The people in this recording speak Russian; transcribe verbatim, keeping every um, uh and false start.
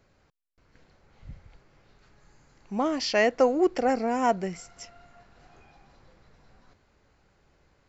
маша это утро радость